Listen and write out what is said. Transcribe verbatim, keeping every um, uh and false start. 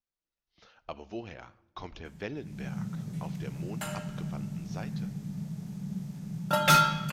Aber woher kommt der Wellenberg auf der mondabgewandten Seite?